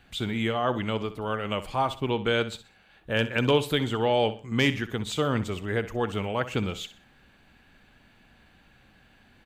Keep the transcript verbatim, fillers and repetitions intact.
in E R. We know that there aren't enough hospital beds. And, and those things are all major concerns as we head towards an election this